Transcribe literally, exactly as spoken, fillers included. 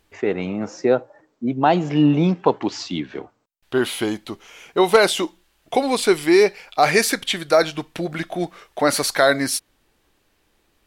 referência e mais limpa possível. Perfeito. Elvésio, como você vê a receptividade do público com essas carnes?